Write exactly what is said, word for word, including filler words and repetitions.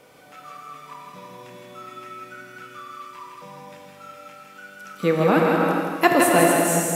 Here voila, apple slices.